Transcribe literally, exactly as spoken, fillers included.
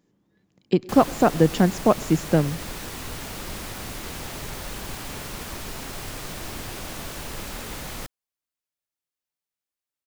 It clogs up the transport system.